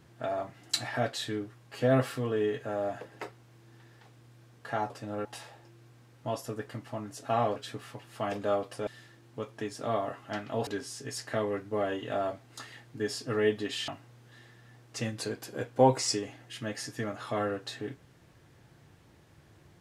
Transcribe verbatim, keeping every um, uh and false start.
uh, I had to carefully uh, cut in order to most of the components out to f find out uh, what these are, and also this is covered by uh, this reddish tinted epoxy, which makes it even harder to